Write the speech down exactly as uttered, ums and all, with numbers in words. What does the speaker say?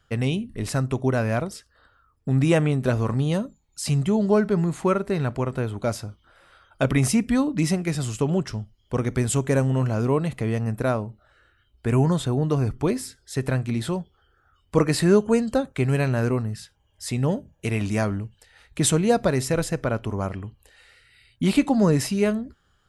Yanei, el santo cura de Ars, un día mientras dormía, sintió un golpe muy fuerte en la puerta de su casa. Al principio dicen que se asustó mucho, porque pensó que eran unos ladrones que habían entrado, pero unos segundos después se tranquilizó, porque se dio cuenta que no eran ladrones, sino era el diablo, que solía aparecerse para turbarlo. Y es que, como decían,